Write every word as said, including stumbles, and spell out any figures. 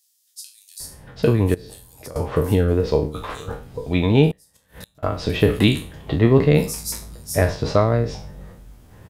So we can just go from here. This will look for what we need. Uh, so Shift D to duplicate, S to size,